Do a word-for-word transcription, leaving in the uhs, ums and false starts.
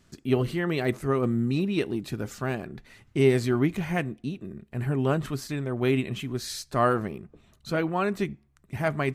you'll hear me, I'd throw immediately to the friend, is Eureka hadn't eaten, and her lunch was sitting there waiting, and she was starving. So I wanted to have my